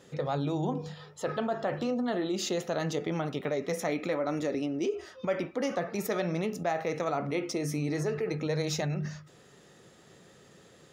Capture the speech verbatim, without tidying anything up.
వాళ్ళు September థర్టీన్త్న release చేస్తారని చెప్పి మనకి ఇక్కడైతే సైట్లో ఇవ్వడం జరిగింది. బట్ ఇప్పుడే థర్టీ సెవెన్ మినిట్స్ బ్యాక్ అయితే వాళ్ళు అప్డేట్ చేసి రిజల్ట్ డిక్లరేషన్